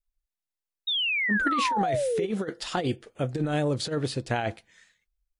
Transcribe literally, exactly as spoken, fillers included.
I'm pretty sure my favorite type of denial of service attack